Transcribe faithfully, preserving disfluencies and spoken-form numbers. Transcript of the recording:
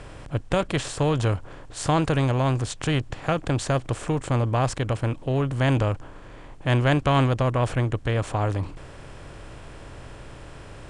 A Turkish soldier sauntering along the street helped himself to fruit from the basket of an old vendor and went on without offering to pay a farthing.